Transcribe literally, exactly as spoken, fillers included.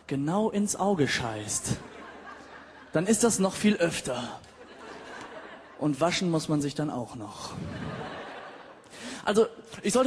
genau ins Auge scheißt, dann ist das noch viel öfter. Und waschen muss man sich dann auch noch. Also, ich sollte